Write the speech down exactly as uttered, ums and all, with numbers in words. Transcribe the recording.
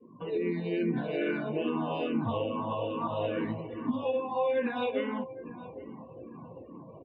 In heaven on high, Lord ever